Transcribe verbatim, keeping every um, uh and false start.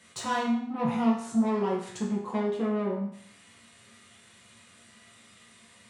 time nor health nor life to be called your own.